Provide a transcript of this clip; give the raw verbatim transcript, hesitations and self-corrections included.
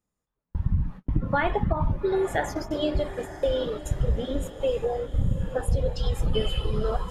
Why the populace associated with sales to these pagan festivities is not